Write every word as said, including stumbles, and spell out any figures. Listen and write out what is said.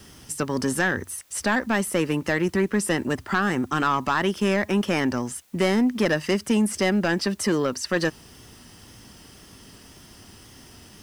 Desserts. Start by saving thirty-three percent with Prime on all body care and candles. Then get a fifteen stem bunch of tulips for just